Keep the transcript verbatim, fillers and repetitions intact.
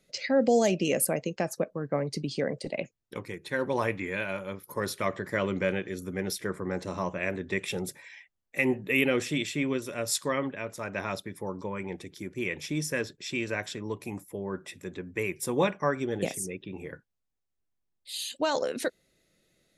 terrible idea. So I think that's what we're going to be hearing today. Okay, terrible idea. Uh, of course, Doctor Carolyn Bennett is the Minister for Mental Health and Addictions. And, you know, she she was uh, scrummed outside the House before going into Q P. And she says she is actually looking forward to the debate. So what argument is yes. she making here? Well, for